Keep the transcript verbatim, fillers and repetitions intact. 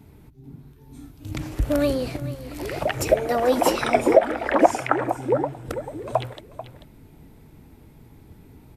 Ой, давайте.